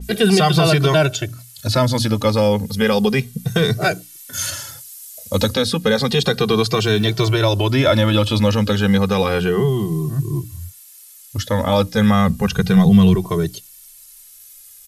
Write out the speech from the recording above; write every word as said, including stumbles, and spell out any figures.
Sám som, si do... Sám som si dokázal, zbieral body. No tak to je super. Ja som tiež takto dostal, že niekto zbieral body a nevedel čo s nožom, takže mi ho dal a ja, že uh, uh. Už tam, ale ten má, počkaj, ten má umelú rukoveď.